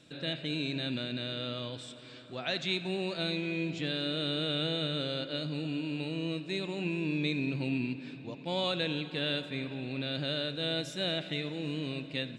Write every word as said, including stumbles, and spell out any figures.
حين مناص وعجبوا أن جاءهم منذر منهم وقال الكافرون هذا ساحر كذاب